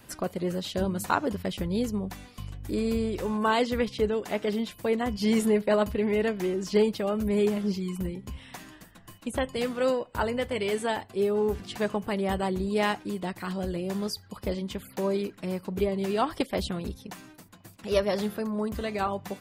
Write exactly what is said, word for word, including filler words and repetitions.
com a Teresa Chama, sabe? Do fashionismo. E o mais divertido é que a gente foi na Disney pela primeira vez. Gente, eu amei a Disney. Em setembro, além da Teresa, eu tive a companhia da Lia e da Carla Lemos, porque a gente foi é, cobrir a New York Fashion Week. E a viagem foi muito legal,